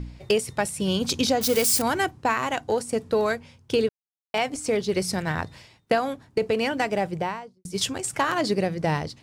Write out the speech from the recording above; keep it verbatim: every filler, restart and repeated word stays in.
esse paciente e já direciona para o setor que ele deve ser direcionado. Então, dependendo da gravidade, existe uma escala de gravidade.